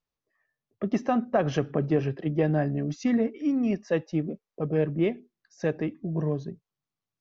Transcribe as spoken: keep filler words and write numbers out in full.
Пакистан также поддержит региональные усилия и инициативы по борьбе с этой угрозой.